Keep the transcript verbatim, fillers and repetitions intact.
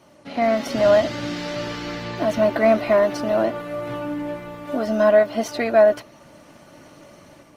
Parents knew it, as my grandparents knew it. It was a matter of history by the time.